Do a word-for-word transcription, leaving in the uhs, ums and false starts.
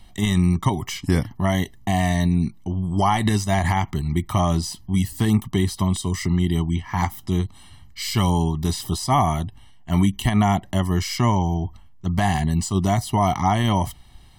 in coach, yeah, right? And why does that happen? Because we think based on social media we have to show this facade, and we cannot ever show the bad. And so that's why I often